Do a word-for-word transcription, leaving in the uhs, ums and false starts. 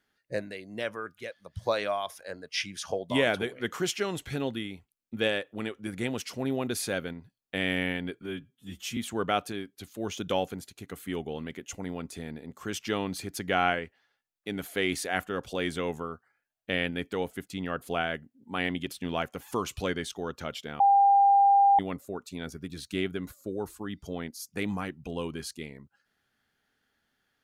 and they never get the playoff, and the Chiefs hold on. Yeah, the, the Chris Jones penalty that when it, the game was twenty-one to seven, and the, the Chiefs were about to to force the Dolphins to kick a field goal and make it twenty-one ten, and Chris Jones hits a guy in the face after a play's over, and they throw a fifteen-yard flag. Miami gets new life. The first play, they score a touchdown. twenty-one fourteen. I said they just gave them four free points. They might blow this game.